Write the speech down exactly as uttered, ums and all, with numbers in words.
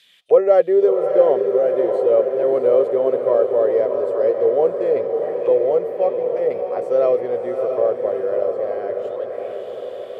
What did I do that was dumb? What did I do? So, everyone knows, going to card party after this, right? The one thing, the one fucking thing I said I was going to do for card party, right? I was going to actually